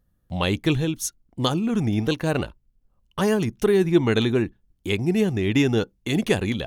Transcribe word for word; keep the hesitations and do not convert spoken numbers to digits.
Michael Phelps നല്ലൊരു നീന്തൽക്കാരനാ. അയാൾ ഇത്രയധികം മെഡലുകൾ എങ്ങനെയാ നേടിയെന്ന് എനിക്കറിയില്ല!